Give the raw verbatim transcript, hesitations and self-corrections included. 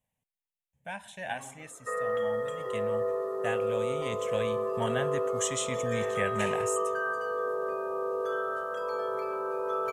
بخش اصلی سیستم عامل گنوم در لایه اجرایی مانند پوششی روی کرنل است.